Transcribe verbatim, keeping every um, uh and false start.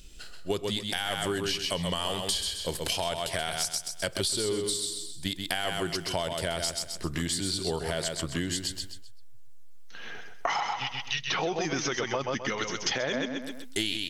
what the average amount of podcast episodes the average podcast produces or has produced? You told me this like a month ago. Is it ten? Eight.